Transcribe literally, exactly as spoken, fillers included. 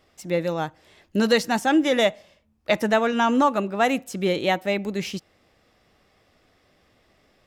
себя вела. Ну, то есть, на самом деле, это довольно о многом говорит тебе и о твоей будущей